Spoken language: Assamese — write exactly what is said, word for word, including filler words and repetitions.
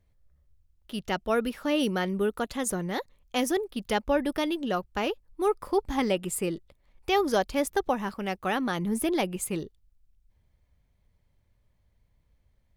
কিতাপৰ বিষয়ে ইমানবোৰ কথা জনা এজন কিতাপৰ দোকানীক লগ পাই মোৰ খুব ভাল লাগিছিল। তেওঁক যথেষ্ট পঢ়া শুনা কৰা মানুহ যেন লাগিছিল।